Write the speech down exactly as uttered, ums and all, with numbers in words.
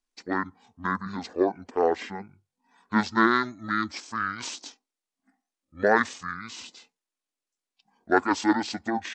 explain maybe his heart and passion. His name means feast, my feast. Like I said, it's the third